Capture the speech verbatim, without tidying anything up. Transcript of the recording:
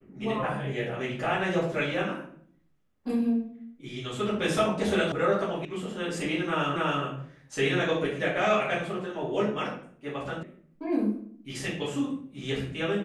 Mire, a- americana y australiana, Ujú. y nosotros pensamos que eso era, pero ahora estamos, incluso se, se vienen a, una- se vienen a competir acá. Acá nosotros tenemos Walmart, que es bastante, Mm. y Cencosud, y efectivamente